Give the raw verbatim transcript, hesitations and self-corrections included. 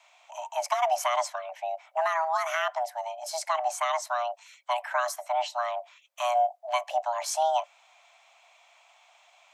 It's got to be satisfying for you. No matter what happens with it, it's just got to be satisfying that it crossed the finish line and that people are seeing it.